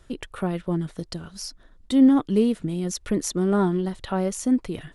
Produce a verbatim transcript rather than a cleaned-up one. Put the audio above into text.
cried one of the doves. "Do not leave me as Prince Milan left Hyacinthia."